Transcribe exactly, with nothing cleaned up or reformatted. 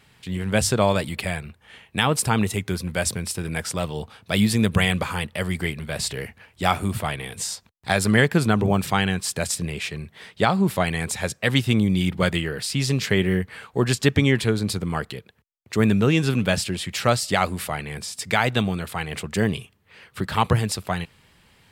You've invested all that you can. Now it's time to take those investments to the next level by using the brand behind every great investor, Yahoo Finance. As America's number one finance destination, Yahoo Finance has everything you need, whether you're a seasoned trader or just dipping your toes into the market. Join the millions of investors who trust Yahoo Finance to guide them on their financial journey. For comprehensive finance